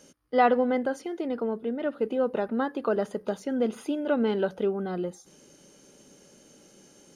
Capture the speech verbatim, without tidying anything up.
La argumentación tiene como primer objetivo pragmático la aceptación del síndrome en los tribunales.